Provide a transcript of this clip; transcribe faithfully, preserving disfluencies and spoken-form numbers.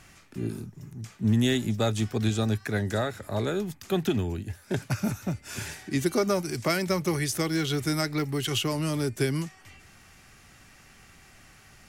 mniej i bardziej podejrzanych kręgach, ale kontynuuj. I tylko no, pamiętam tą historię, że ty nagle byłeś oszołomiony tym,